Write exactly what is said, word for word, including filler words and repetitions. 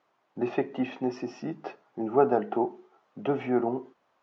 L'effectif nécessite une voix d'alto, deux violons